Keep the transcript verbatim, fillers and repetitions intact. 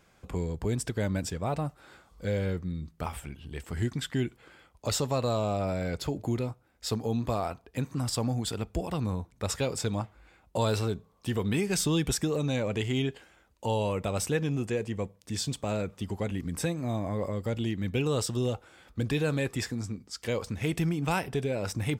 på, på Instagram, mens jeg var der. Øh, bare for, lidt for hyggens skyld. Og så var der to gutter, som åbenbart enten har sommerhus eller bor dernede, der skrev til mig. Og altså, de var mega søde i beskederne og det hele. Og der var slet intet der, de, var, de synes bare, at de kunne godt lide mine ting, og, og, og godt lide mine billeder og så videre. Men det der med, at de sådan, skrev sådan, hey, det er min vej, det der, og sådan, hey,